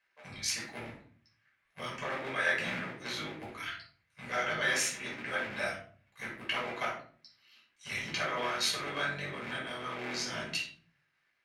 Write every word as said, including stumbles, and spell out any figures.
Omuzigu Wampologoma yagenda okuzuukuka ng'alaba yasibiddwa dda kwe kutabuka. Yayita bawansolo banne bonna n'ababuuza nti